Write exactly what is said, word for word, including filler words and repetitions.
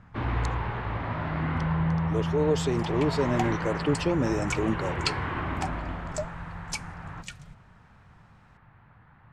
Los juegos se introducen en el cartucho mediante un cable.